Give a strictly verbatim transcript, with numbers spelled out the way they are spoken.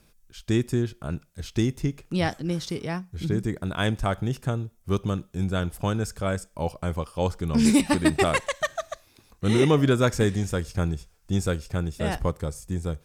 stetig, an, stetig, ja, nee, ste- ja. stetig mhm. an einem Tag nicht kann, wird man in seinen Freundeskreis auch einfach rausgenommen für den Tag. Wenn du immer wieder sagst, hey, Dienstag, ich kann nicht, Dienstag, ich kann nicht, da ja. ist Podcast, Dienstag,